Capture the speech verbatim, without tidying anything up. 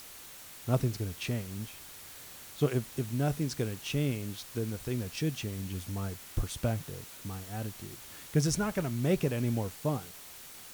Nothing's going to change. So if, if nothing's going to change, then the thing that should change is my perspective, my attitude. Because it's not going to make it any more fun.